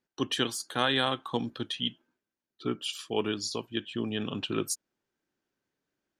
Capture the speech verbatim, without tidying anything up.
Butyrskaya competed for the Soviet Union until its death.